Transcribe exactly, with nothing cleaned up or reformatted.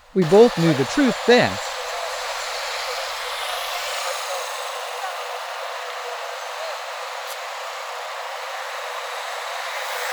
We both knew the truth then.